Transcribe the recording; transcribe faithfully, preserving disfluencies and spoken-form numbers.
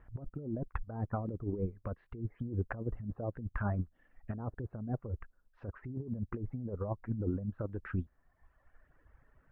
Butler leapt back out of the way, but Stacy recovered himself in time, and after some effort, succeeded in placing the rock in the limbs of the tree.